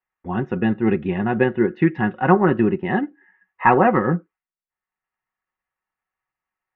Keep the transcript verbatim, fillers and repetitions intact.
once. I've been through it again. I've been through it two times. I don't want to do it again. However,